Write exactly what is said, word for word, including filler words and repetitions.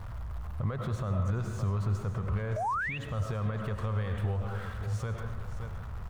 un mètre soixante-dix, tu vois, ça c'est à peu près six pieds, je pense que c'est un mètre quatre-vingt-trois. Ce serait